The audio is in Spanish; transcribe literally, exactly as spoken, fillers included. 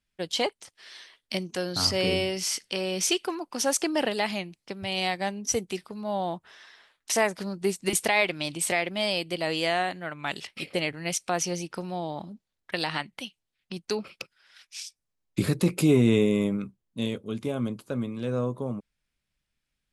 crochet. Ah, ok. Entonces, eh, sí, como cosas que me relajen, que me hagan sentir como, o sea, como dis- distraerme, distraerme de, de la vida normal y tener un espacio así como relajante. ¿Y tú? Fíjate que eh, últimamente también le he dado como